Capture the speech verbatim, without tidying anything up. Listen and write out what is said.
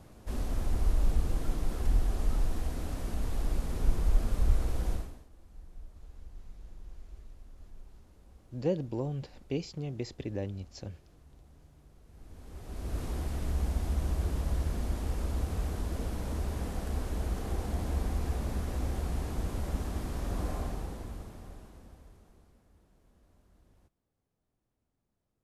Dead Blonde, песня «Бесприданница».